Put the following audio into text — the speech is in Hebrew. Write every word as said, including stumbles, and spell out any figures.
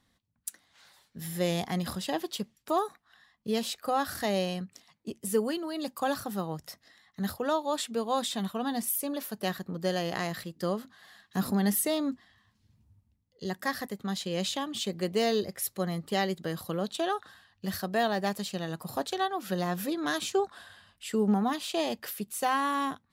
ואני חושבת שפה יש כוח, זה ווין ווין לכל החברות. אנחנו לא ראש בראש, אנחנו לא מנסים לפתח את מודל ה-איי איי הכי טוב, אנחנו מנסים לקחת את מה שיש שם, שגדל אקספוננטיאלית ביכולות שלו, לחבר לדאטה של הלקוחות שלנו, ולהביא משהו שהוא ממש קפיצה